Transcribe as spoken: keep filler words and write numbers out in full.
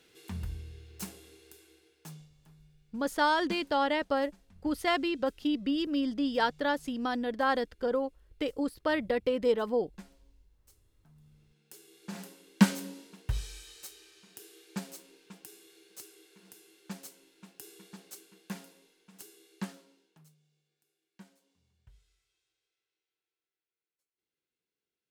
मसाल दे तौरै पर, कुसै बी बक्खी बीह् मील दी यात्रा सीमा निर्धारत करो ते उस पर डटे दे र'वो।